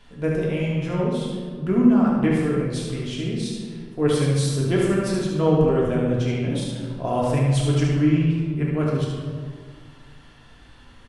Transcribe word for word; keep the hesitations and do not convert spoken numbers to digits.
that the angels do not differ in species, for since the difference is nobler than the genus, all things which agree in what is